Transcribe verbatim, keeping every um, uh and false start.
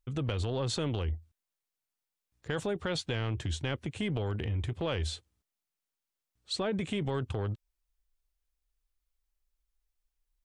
of the bezel assembly. Carefully press down to snap the keyboard into place. Slide the keyboard toward